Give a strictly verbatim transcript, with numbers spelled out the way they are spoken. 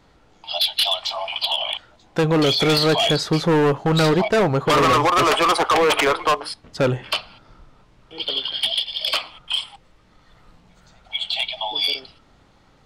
Tengo los tres rachas, ¿uso una ahorita o mejor? Guárdalos, guárdalos, yo los acabo de tirar todos. Sale.